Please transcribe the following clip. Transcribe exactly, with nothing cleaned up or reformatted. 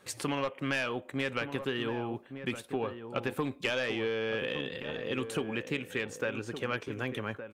som man har varit med och medverkat i och byggt på. Att det funkar är ju en otrolig tillfredsställelse, kan jag verkligen tänka mig.